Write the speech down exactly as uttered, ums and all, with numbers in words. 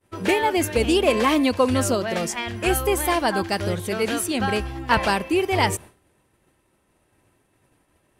Ven a despedir el año con nosotros. Este sábado catorce de diciembre, a partir de las